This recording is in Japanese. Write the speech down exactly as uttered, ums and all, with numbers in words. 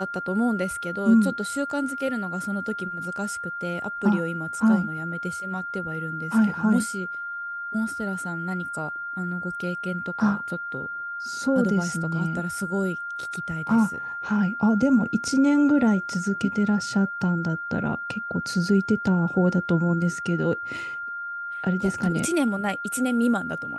だったと思うんですけど、ちょっうん。と習慣づけるのがその時難しくて、アプリをあ、今使はい。うのやめてしまってはいるんですはい、けど、はい。もしモンステラさん何かあのご経験とかあ、ちょっとアドそうでバイスとかあったすね。らすごい聞きたいであ、す。はい。あ、でもいちねんぐらい続けてらっしゃったんだったら結構続いてた方だと思うんですけど、あれいや、多分ですかね。いちねんもない、いちねん未満だと思